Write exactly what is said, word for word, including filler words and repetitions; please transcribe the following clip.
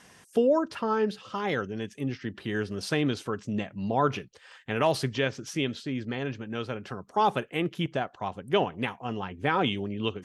four times higher than its industry peers, and the same is for its net margin. And it all suggests that C M C's management knows how to turn a profit and keep that profit going. Now, unlike value, when you look at